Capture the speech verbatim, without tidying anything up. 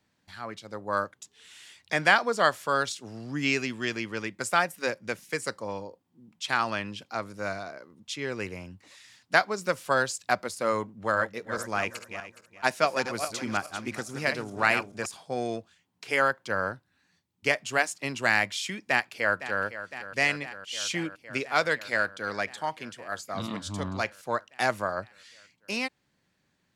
how each other worked. And that was our first really, really, really, besides the the physical challenge of the cheerleading, that was the first episode where it was like, I felt like it was too much because we had to write this whole character, get dressed in drag, shoot that character, then shoot the other character, like talking to ourselves, which took like forever. And